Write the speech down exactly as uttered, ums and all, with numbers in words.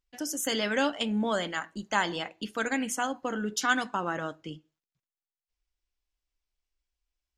El evento se celebró en Módena, Italia y fue organizado por Luciano Pavarotti.